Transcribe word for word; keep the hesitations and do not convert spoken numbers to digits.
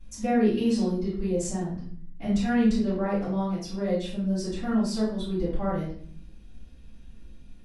Very easily did we ascend, and turning to the right along its ridge from those eternal circles we departed.